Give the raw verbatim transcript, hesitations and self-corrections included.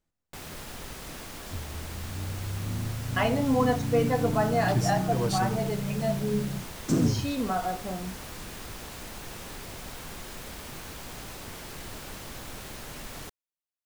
Einen Monat später gewann er als erster Spanier den englischen Skimarathon.